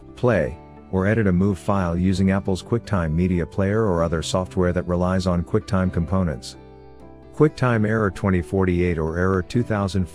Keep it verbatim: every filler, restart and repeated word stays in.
play, or edit a MOV file using Apple's QuickTime Media Player or other software that relies on QuickTime components. QuickTime Error twenty forty-eight or Error two thousand